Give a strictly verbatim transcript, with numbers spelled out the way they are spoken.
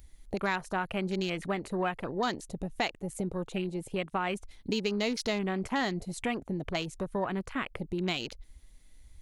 The Graustark engineers went to work at once to perfect the simple changes he advised, leaving no stone unturned to strengthen the place before an attack could be made.